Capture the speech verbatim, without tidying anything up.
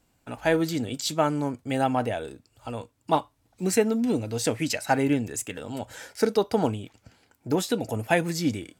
あの ファイブジー の一番の目玉である、あの、まあ、無線の部分がどうしてもフィーチャーされるんですけれども、それとともに、どうしてもこの ファイブジー で